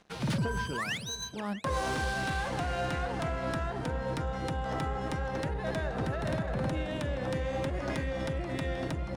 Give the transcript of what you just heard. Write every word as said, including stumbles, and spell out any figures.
Socialize. One.